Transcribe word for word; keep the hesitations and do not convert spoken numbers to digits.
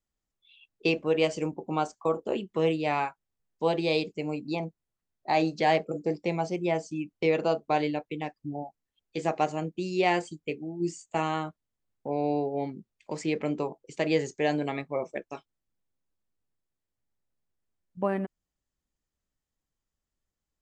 eh, podría ser un poco más corto y podría, podría irte muy bien. Ahí ya de pronto el tema sería si de verdad vale la pena como esa pasantía, si te gusta o, o si de pronto estarías esperando una mejor oferta. Bueno,